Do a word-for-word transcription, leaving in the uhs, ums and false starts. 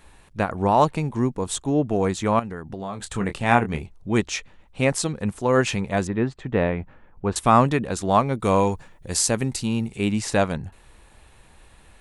That rollicking group of schoolboys yonder belongs to an academy, which, handsome and flourishing as it is today, was founded as long ago as seventeen eighty-seven.